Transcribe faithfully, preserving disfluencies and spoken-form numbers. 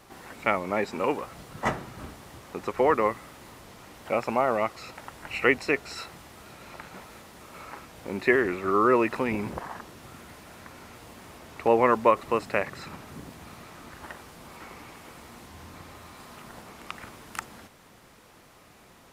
Found a nice Nova. It's a four door. Got some IROX. Straight six. Interior is really clean. twelve hundred bucks plus tax.